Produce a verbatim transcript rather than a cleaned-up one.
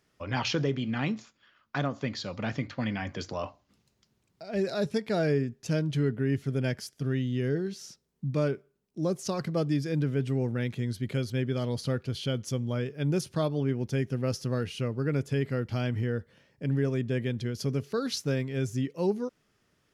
Now, should they be ninth? I don't think so, but I think twenty-ninth is low. I, I think I tend to agree for the next three years, but let's talk about these individual rankings because maybe that'll start to shed some light. And this probably will take the rest of our show. We're going to take our time here and really dig into it. So the first thing is the over